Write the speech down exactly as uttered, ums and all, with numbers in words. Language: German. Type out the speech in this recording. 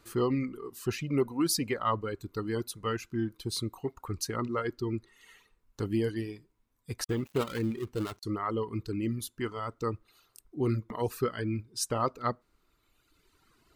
Firmen verschiedener Größe gearbeitet. Da wäre zum Beispiel ThyssenKrupp Konzernleitung, da wäre Accenture ein internationaler Unternehmensberater und auch für ein Start-up